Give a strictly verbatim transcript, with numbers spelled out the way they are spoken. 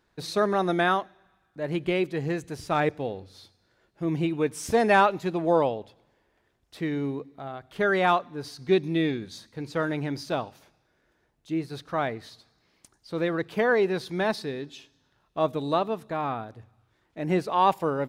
the Sermon on the Mount that he gave to his disciples, whom he would send out into the world to uh, carry out this good news concerning himself, Jesus Christ. So they were to carry this message of the love of God and his offer of